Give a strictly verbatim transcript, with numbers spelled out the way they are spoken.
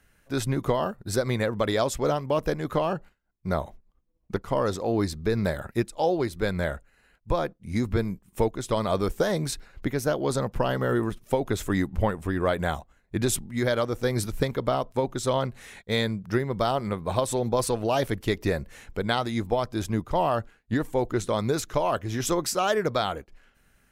this new car? Does that mean everybody else went out and bought that new car? No. The car has always been there. It's always been there. But you've been focused on other things because that wasn't a primary focus for you, point for you right now. It just, you had other things to think about, focus on, and dream about, and the hustle and bustle of life had kicked in. But now that you've bought this new car, you're focused on this car because you're so excited about it.